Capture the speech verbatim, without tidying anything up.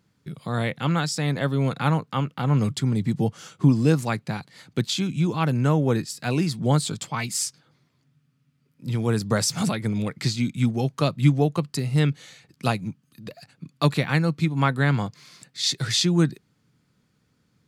All right. I'm not saying everyone, I don't, I'm, I don't know too many people who live like that, but you, you ought to know what it's at least once or twice, you know, what his breath smells like in the morning. Cause you, you woke up, you woke up to him. Like, okay, I know people, my grandma, she, she would,